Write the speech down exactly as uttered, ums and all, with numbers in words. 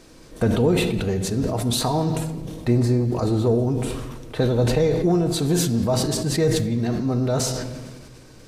da durchgedreht sind auf einen Sound, den sie, also so und ohne zu wissen, was ist es jetzt, wie nennt man das,